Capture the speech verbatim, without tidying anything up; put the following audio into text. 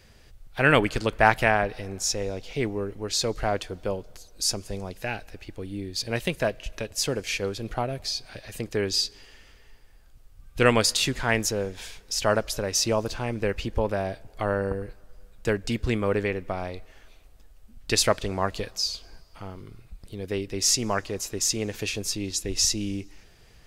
I don't know, we could look back at and say like, hey, we're, we're so proud to have built something like that that people use. And I think that that sort of shows in products. I, I think there's, there are almost two kinds of startups that I see all the time. There are people that are, they're deeply motivated by disrupting markets. Um, you know, they, they see markets, they see inefficiencies, they see